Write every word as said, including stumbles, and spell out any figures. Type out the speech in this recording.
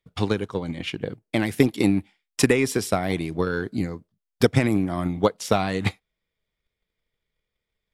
political initiative. And I think in today's society where, you know, depending on what side